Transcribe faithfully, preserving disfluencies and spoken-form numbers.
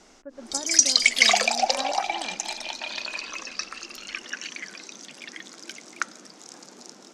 But the butter don't drain without fat.